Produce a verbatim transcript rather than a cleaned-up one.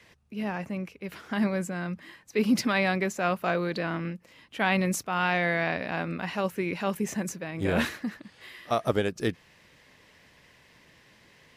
Yeah, I think if I was um, speaking to my younger self, I would um, try and inspire a, um, a healthy, healthy sense of anger. Yeah. uh, I mean, it, it